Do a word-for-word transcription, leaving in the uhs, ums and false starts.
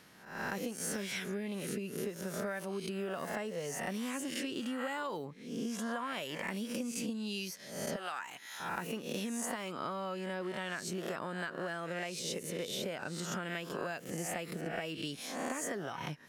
I think so ruining it for, you, for forever would do you a lot of favours. And he hasn't treated you well. He's lied, and he continues to lie. I think him saying, oh, you know, we don't actually get on that well, the relationship's a bit shit, I'm just trying to make it work for the sake of the baby, that's a lie.